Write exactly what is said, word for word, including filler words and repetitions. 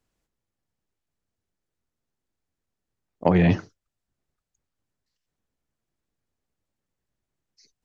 Oh je.